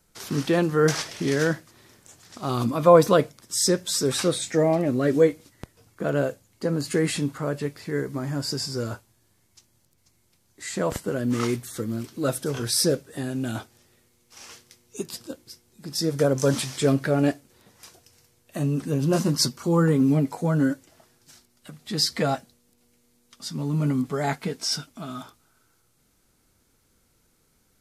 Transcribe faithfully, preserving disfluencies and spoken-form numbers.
from Denver here. Um, I've always liked Sips. They're so strong and lightweight. Got a demonstration project here at my house. This is a shelf that I made from a leftover Sip, and uh, it's, you can see I've got a bunch of junk on it, and there's nothing supporting one corner. I've just got some aluminum brackets uh,